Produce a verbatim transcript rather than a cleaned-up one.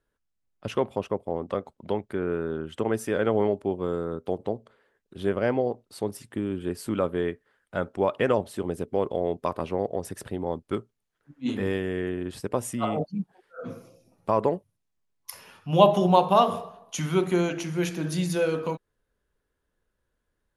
Ah, je comprends, je comprends. Donc, donc euh, je te remercie énormément pour euh, ton temps. J'ai vraiment senti que j'ai soulevé un poids énorme sur mes épaules en partageant, en s'exprimant un peu. Oui. Et je sais pas Ah, si... aucun problème. Pardon? Moi, pour ma part, tu veux que tu veux que je te dise euh,